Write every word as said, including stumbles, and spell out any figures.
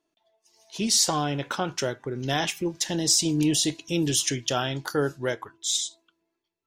He signed a contract with the Nashville, Tennessee music industry giant Current Records.